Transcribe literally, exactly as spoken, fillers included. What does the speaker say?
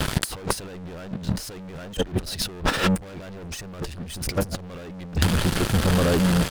Zeugs da irgendwie rein, das da irgendwie reinspielt, was ich so vorher gar nicht auf dem Schirm hatte, ich nämlich ins letzten Sommer da irgendwie mit Händen gedrückt und da irgendwie